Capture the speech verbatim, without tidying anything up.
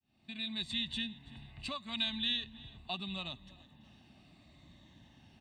verilmesi için çok önemli adımlar attık.